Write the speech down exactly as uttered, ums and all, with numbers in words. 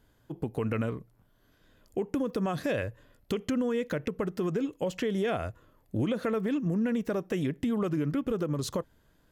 ஒப்புக்கொண்டனர். ஒட்டுமொத்தமாக தொற்று நோயை கட்டுப்படுத்துவதில் ஆஸ்திரேலியா உலகளவில் முன்னணி தரத்தை எட்டியுள்ளது என்று பிரதமர் ஸ்காட்